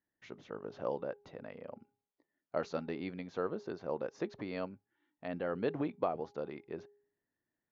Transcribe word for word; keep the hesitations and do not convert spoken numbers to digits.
Worship service held at ten A M Our Sunday evening service is held at six P M and our midweek Bible study is